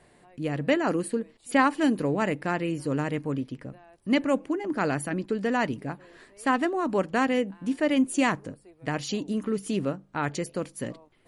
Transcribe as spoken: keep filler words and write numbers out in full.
iar Belarusul se află într-o oarecare izolare politică. Ne propunem ca la summitul de la Riga să avem o abordare diferențiată, dar și inclusivă a acestor țări.